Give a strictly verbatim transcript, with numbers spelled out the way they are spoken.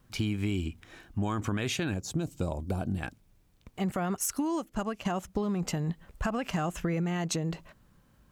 T V. More information at smithville dot net. And from School of Public Health Bloomington, Public Health Reimagined.